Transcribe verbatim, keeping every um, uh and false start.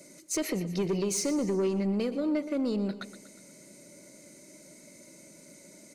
tettaf deg idlisen d wayen-nniḍen atan yenneqq.